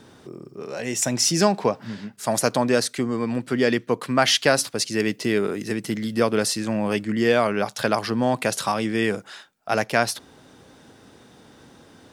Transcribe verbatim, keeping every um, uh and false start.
euh, allez, cinq six ans, quoi. Mm-hmm. Enfin, on s'attendait à ce que Montpellier, à l'époque, mâche Castres, parce qu'ils avaient été, euh, ils avaient été leaders de la saison régulière, très largement. Castres arrivait euh, à la Castres.